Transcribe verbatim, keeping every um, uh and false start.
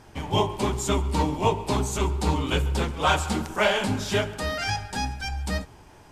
Whoop-woot-suku, whoop-woot-suku, lift a glass to friendship.